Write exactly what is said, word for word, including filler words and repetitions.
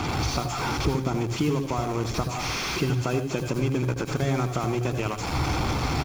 puhutaan nyt kilpailuista, kiinnostaa itse, että miten tätä treenataan, mikä siellä on